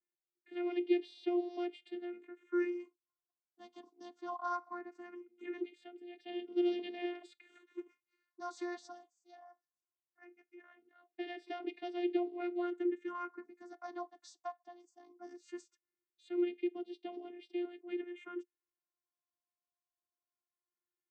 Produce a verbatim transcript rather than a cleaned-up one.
And I want to give so much to them for free. Like, it would feel awkward if I'm giving me something I can't literally didn't ask. No, seriously, yeah. I get behind now. And it's not because I don't I want them to feel awkward, because if I don't expect anything, but it's just so many people just don't understand, like, wait a minute, Sean.